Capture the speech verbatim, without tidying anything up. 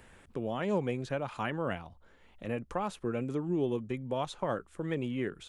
The Wyomings had a high morale and had prospered under the rule of Big Boss Hart for many years.